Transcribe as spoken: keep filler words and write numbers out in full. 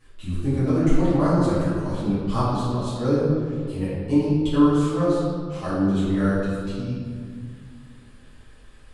Do you think another twenty miles after crossing the Pampas in Australia can have any terrors for us? Harden disregard to fatigue.